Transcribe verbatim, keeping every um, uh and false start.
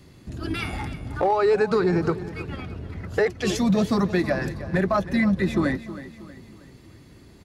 ओ ये दे दो, ये दे दो। एक टिश्यू दो सौ रुपए का है, मेरे पास तीन टिश्यू है।